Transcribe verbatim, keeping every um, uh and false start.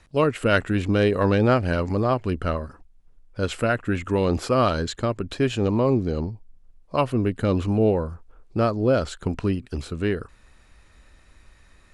Large factories may or may not have monopoly power. As factories grow in size, competition among them often becomes more, not less, complete and severe.